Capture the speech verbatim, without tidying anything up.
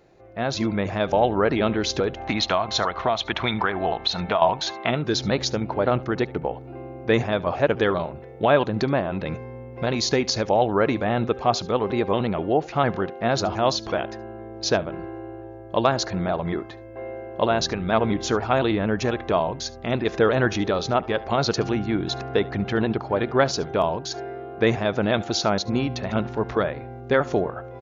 As you may have already understood, these dogs are a cross between gray wolves and dogs, and this makes them quite unpredictable. They have a head of their own, wild and demanding. Many states have already banned the possibility of owning a wolf hybrid as a house pet. seven. Alaskan Malamute. Alaskan Malamutes are highly energetic dogs, and if their energy does not get positively used, they can turn into quite aggressive dogs. They have an emphasized need to hunt for prey. Therefore,